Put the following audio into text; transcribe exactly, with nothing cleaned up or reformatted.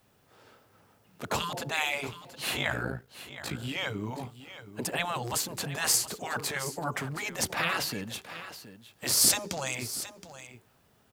The call today here to you and to anyone who will listen to this or to or to read this passage is simply